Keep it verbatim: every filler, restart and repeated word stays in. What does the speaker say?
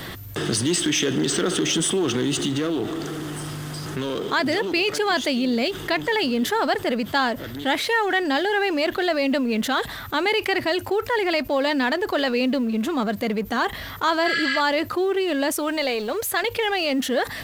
С действующей администрацией очень сложно вести диалог. அது பேச்சுவார்த்தை இல்லை, கட்டளை என்று அவர் தெரிவித்தார். ரஷ்யாவுடன் நல்லுறவை மேற்கொள்ள வேண்டும் என்றால் அமெரிக்கர்கள் கூட்டாளிகளைப் போல நடந்து கொள்ள வேண்டும் என்றும் அவர் தெரிவித்தார். அவர் இவ்வாறு கூறியுள்ள சூழ்நிலையிலும் சனிக்கிழமை என்று